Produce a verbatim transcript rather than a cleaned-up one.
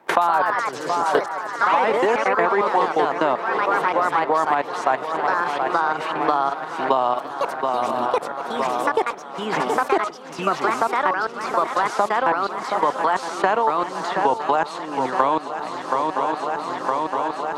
Five. By this, everyone will know where my disciples love, love, love, love. Easy. Easy. Settle to a bless, settle to a bless, settle to a blessing in your own life.